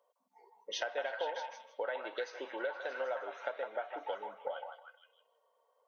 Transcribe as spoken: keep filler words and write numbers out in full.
Esaterako, oraindik ez dut ulertzen nola dauzkaten batzuk Olinpoan.